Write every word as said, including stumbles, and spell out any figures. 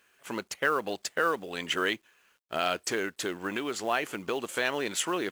from a terrible, terrible injury uh, to, to renew his life and build a family. And it's really a